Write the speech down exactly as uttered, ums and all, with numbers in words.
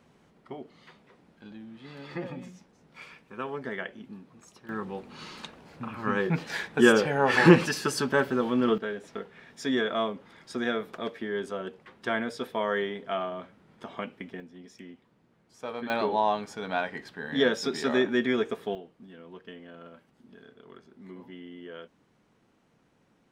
Cool. Illusions. Yeah, that one guy got eaten. It's terrible. Alright. That's yeah. terrible. I just feel so bad for that one little dinosaur. So yeah, um, so they have up here is a uh, Dino Safari, uh, The Hunt Begins. You can see seven minute cool. long cinematic experience. Yeah, so, so they, they do like the full, you know, looking, uh, what is it, movie, uh,